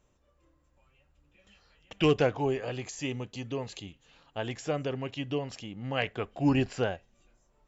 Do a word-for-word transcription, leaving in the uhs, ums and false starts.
кто такой алексей македонский александр македонский майка курица